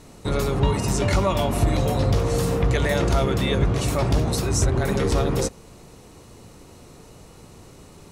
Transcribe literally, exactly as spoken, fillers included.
Also, wo ich diese Kameraführung gelernt habe, die ja wirklich famos ist, dann kann ich auch sagen, dass